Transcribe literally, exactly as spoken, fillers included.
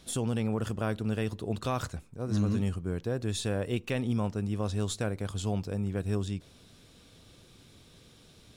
zonderlingen worden gebruikt om de regel te ontkrachten. Dat is mm-hmm. wat er nu gebeurt. Hè? Dus uh, ik ken iemand en die was heel sterk en gezond en die werd heel ziek.